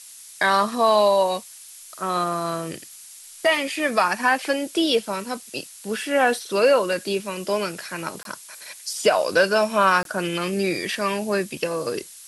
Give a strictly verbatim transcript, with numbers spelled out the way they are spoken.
然后，嗯，但是吧，它分地方，它比不是所有的地方都能看到它。小的的话，可能女生会比较